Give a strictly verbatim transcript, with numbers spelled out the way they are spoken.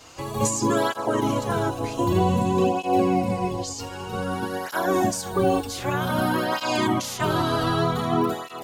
It's not what it appears, 'cause we try and show